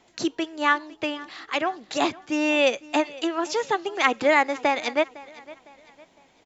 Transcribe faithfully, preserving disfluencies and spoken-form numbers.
keeping young thing. I don't get it. And it was just something that I didn't understand. And then